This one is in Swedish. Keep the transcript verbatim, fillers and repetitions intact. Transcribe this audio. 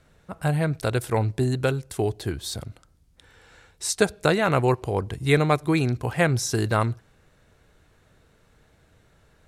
är hämtade från Bibel tvåtusen. Stötta gärna vår podd genom att gå in på hemsidan